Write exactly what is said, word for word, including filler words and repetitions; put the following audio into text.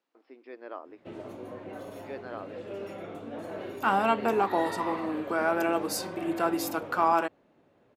anzi in generale, in generale. Ah, è una bella cosa comunque avere la possibilità di staccare.